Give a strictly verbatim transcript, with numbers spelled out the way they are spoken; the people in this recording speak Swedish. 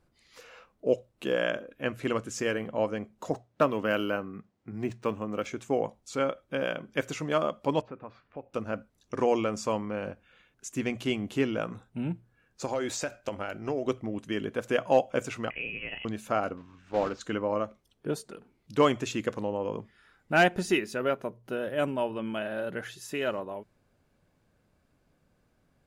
Och eh, en filmatisering av den korta novellen nittonhundratjugotvå. Så jag, eh, eftersom jag på något sätt har fått den här rollen som eh, Stephen King-killen mm. så har jag ju sett de här något motvilligt efter jag, eftersom jag ungefär vad det skulle vara. Just det. Du har inte kikat på någon av dem? Nej, precis. Jag vet att eh, en av dem är regisserad av